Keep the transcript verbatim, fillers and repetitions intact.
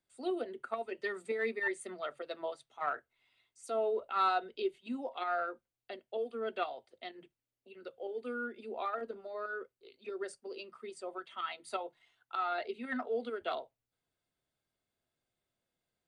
flu and COVID, they're very, very similar for the most part. So um, if you are an older adult, and you know, the older you are, the more your risk will increase over time. So uh, if you're an older adult,